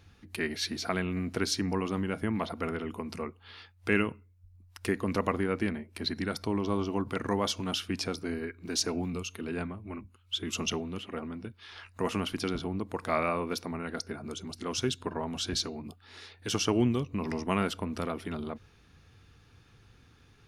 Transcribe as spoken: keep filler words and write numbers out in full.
que si salen tres símbolos de admiración vas a perder el control. Pero, ¿qué contrapartida tiene? Que si tiras todos los dados de golpe robas unas fichas de, de segundos, que le llama, bueno, sí son segundos realmente, robas unas fichas de segundo por cada dado de esta manera que vas tirando. Si hemos tirado seis, pues robamos seis segundos. Esos segundos nos los van a descontar al final de la